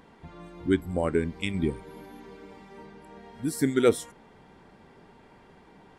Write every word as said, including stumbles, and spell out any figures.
with modern India. This symbol of